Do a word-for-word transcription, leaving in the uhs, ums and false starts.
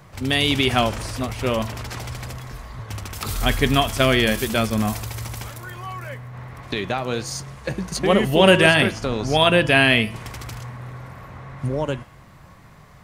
maybe helps. Not sure. I could not tell you if it does or not. Dude, that was what, what a day. Crystals. What a day. What a